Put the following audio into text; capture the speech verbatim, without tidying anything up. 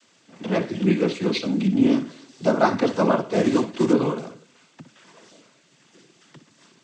Rectificació sanguínia de branques de l'artèria obturadora.